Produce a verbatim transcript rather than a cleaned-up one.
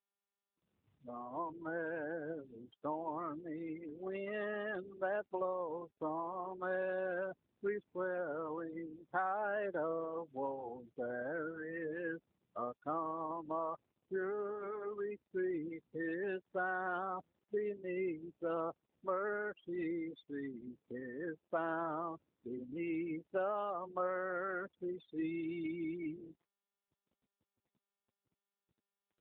Some every stormy wind that blows, some every swelling tide of woes, there is a calm, a sure retreat, His sound beneath the mercy seat, His found beneath the mercy seat.